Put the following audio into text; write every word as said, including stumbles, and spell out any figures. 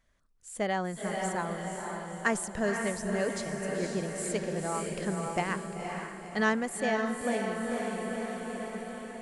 said Ellen half sourly. "I suppose there's no chance of your getting sick of it all and coming back. And I must say I don't blame you.